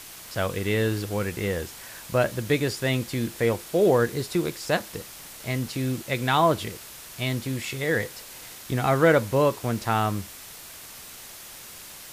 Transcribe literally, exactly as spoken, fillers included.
So it is what it is. But the biggest thing to fail forward is to accept it and to acknowledge it and to share it. You know, I read a book one time